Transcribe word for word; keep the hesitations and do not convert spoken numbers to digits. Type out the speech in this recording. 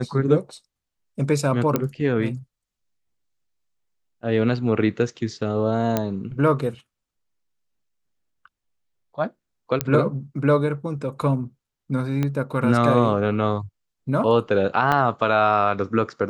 ¿De acuerdo? Empezaba Me por acuerdo que hoy bueno, había unas morritas que usaban. Blogger, ¿Cuál? ¿Cuál, blo- perdón? blogger punto com. No sé si te acuerdas que No, hay, no, no. ¿no? Otra. Ah, para los blogs,